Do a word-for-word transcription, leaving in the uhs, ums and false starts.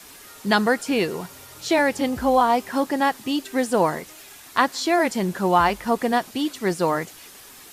Number two. Sheraton Kauai Coconut Beach Resort. At Sheraton Kauai Coconut Beach Resort,